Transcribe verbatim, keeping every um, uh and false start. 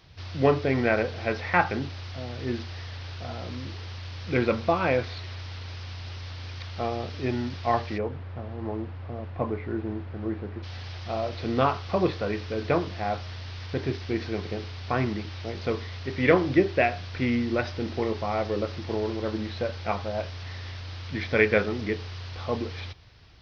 one thing that has happened uh, is um, there's a bias uh, in our field uh, among uh, publishers and, and researchers uh, to not publish studies that don't have statistically significant findings, right? So if you don't get that p less than zero point zero five or less than zero point zero one, whatever you set out at, your study doesn't get published.